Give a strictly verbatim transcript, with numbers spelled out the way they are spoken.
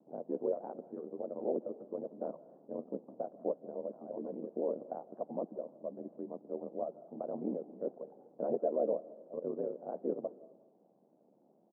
Uh, here's the way our atmosphere is, it's like on a roller coaster going up and down. You know, it's switching back and forth. You know, like the El Niño before in the past, a couple months ago, well, maybe three months ago when it was, and by El Niño, the earthquake. And I hit that right on. It was there, actually, it was about